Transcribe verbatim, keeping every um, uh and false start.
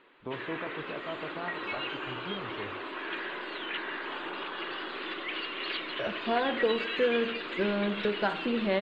दोस्तों का कुछ अता पता बाकी पूछिए हमसे। हाँ दोस्त तो काफ़ी हैं,